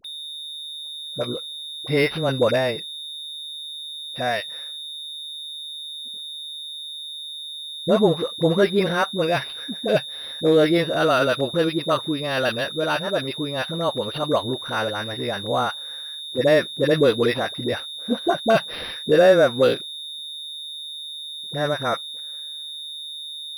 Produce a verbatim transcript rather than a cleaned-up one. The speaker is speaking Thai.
แบบเทสมันบ่ได้ใช่แล้วผมผมเคยกินครับเหมือนกันผมเคยกินอร่อยๆผมเคยไปกินตอนคุยงานอะไรแบบนี้เวลาถ้าแบบมีคุยงานข้างนอกผมชอบหลอกลูกค้าไปร้านมาด้วยกันเพราะว่าจะได้จะได้เบิกบริษัททีเดียวจะได้แบบเบิกได้ไหมครับ